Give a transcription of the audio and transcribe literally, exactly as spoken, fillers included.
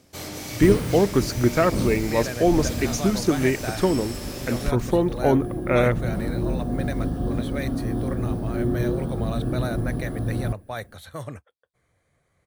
Bill Orcutt's guitar playing was almost exclusively atonal and performed on uh, olla menemättä tuonne Sveitsiin turnaamaan, meidän ulkomaalaispelaajat näkee, miten hieno paikka se on.